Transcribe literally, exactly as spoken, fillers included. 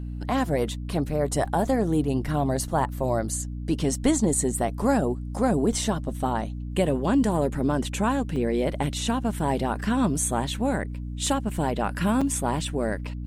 average compared to other leading commerce platforms. Because businesses that grow, grow with Shopify. Get a one dollar per month trial period at shopify.com slash work. Shopify.com slash work.